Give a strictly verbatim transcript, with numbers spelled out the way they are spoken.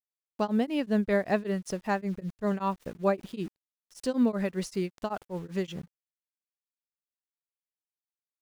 While many of them bear evidence of having been thrown off at white heat, still more had received thoughtful revision.